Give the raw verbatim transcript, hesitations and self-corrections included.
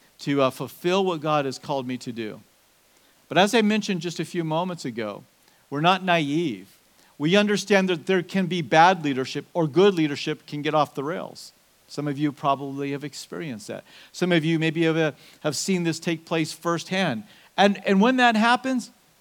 to uh, fulfill what God has called me to do. But as I mentioned just a few moments ago, we're not naive. We understand that there can be bad leadership or good leadership can get off the rails. Some of you probably have experienced that. Some of you maybe have, uh, have seen this take place firsthand. And, and when that happens,